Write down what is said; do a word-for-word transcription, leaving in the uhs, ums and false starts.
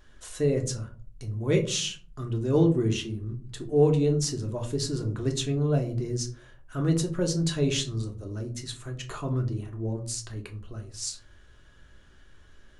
Theatre, in which, under the old regime, to audiences of officers and glittering ladies, amateur presentations of the latest French comedy had once taken place.